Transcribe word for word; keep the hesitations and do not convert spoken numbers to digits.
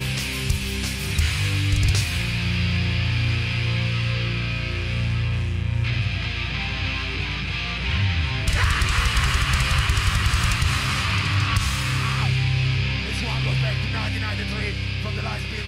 It's one was back to nineteen ninety-three from the last